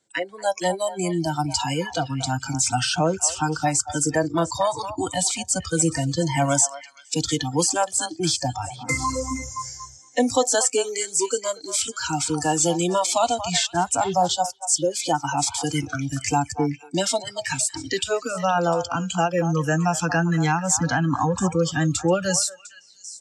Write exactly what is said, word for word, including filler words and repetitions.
hundert Länder nehmen daran teil, darunter Kanzler Scholz, Frankreichs Präsident Macron und U S-Vizepräsidentin Harris. Vertreter Russlands sind nicht dabei. Im Prozess gegen den sogenannten Flughafengeiselnehmer fordert die Staatsanwaltschaft zwölf Jahre Haft für den Angeklagten. Mehr von Imme Kasten. Der Türke war laut Anklage im November vergangenen Jahres mit einem Auto durch ein Tor des